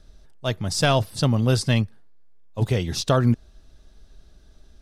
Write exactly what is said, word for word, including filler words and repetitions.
like myself, someone listening, okay, you're starting to